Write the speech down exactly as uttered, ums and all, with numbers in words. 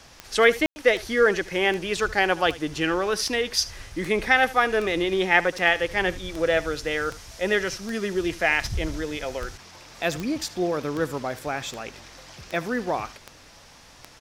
So I think that here in Japan, these are kind of like the generalist snakes. You can kind of find them in any habitat. They kind of eat whatever's there, and they're just really, really fast and really alert. As we explore the river by flashlight, every rock,